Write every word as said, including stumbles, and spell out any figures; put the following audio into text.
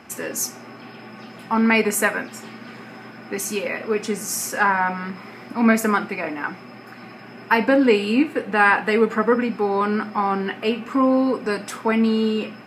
on May the seventh this year, which is um, almost a month ago now. I believe that they were probably born on April the twenty-eighth